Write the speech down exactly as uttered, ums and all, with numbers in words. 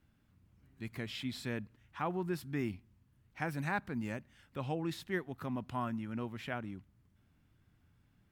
Because she said, how will this be? Hasn't happened yet. The Holy Spirit will come upon you and overshadow you.